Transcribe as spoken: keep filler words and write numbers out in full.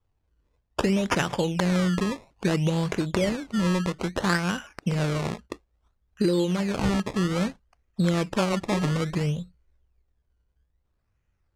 Ki me cako gangi labongo kigen malubo ki kaka nyarot lobo ma gionyo ki iye nyo poko poko me dini.